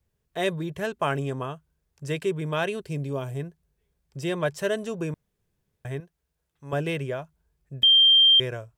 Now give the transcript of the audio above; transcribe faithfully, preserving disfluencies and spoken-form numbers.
ऐं ॿीठल पाणीअ मां जेके बीमारियूं थींदियूं आहिनि जीअं मछरनि जूं बीमारियूं आहिनि, मलेरिया, वग़ैरह।